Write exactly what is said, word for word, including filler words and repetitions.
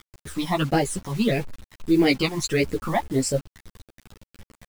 if we had a bicycle here, we might demonstrate the correctness of